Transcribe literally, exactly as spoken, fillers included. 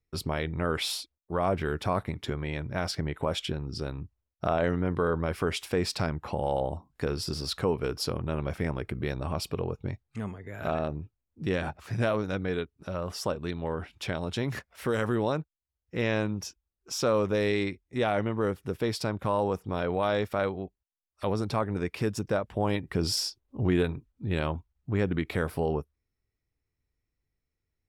was my nurse, Roger, talking to me and asking me questions. And uh, I remember my first FaceTime call, because this is COVID, so none of my family could be in the hospital with me. Oh my God. Um, yeah, that, that made it uh, slightly more challenging for everyone. And so they, yeah, I remember the FaceTime call with my wife. I, I wasn't talking to the kids at that point because we didn't, you know, we had to be careful with